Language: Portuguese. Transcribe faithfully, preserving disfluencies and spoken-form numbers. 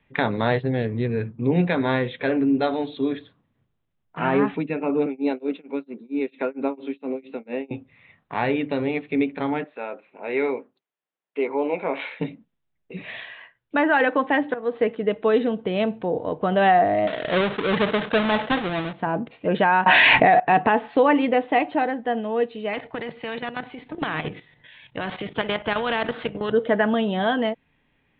Nunca mais na minha vida. Nunca mais. Os caras me davam um susto. Aí eu Ah, fui tentar dormir à noite, não conseguia. Os caras me davam um susto à noite também. Aí também eu fiquei meio que traumatizado. Aí eu, terror nunca mais. mas olha, eu confesso pra você que depois de um tempo, quando é, eu, eu já tô ficando mais cagona, sabe? Eu já é, é, passou ali das sete horas da noite, já escureceu, eu já não assisto mais. Eu assisto ali até o horário seguro, que é da manhã, né?